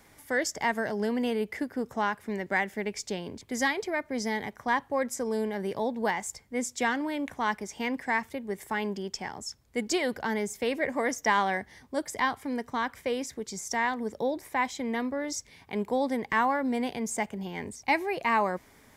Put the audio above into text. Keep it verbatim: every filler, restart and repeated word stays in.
First ever illuminated cuckoo clock from the Bradford Exchange. Designed to represent a clapboard saloon of the Old West, this John Wayne clock is handcrafted with fine details. The Duke, on his favorite horse Dollar, looks out from the clock face, which is styled with old-fashioned numbers and golden hour, minute, and second hands. Every hour